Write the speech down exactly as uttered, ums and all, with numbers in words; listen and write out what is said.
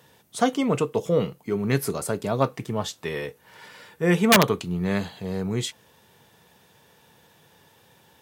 最近もちょっと本読む熱が最近上がってきまして、えー、暇な時にね、えー、無意識